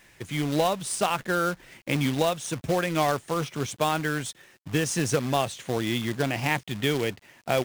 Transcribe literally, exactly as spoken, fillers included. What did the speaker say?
If you love soccer and you love supporting our first responders, this is a must for you. You're going to have to do it. Uh,